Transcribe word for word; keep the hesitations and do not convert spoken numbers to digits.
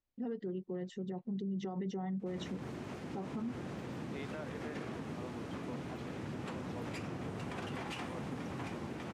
কিভাবে তৈরি করেছো যখন তুমি জবে জয়েন করেছো তখন? এটা এটা ভালো বলছো তো আসলে জব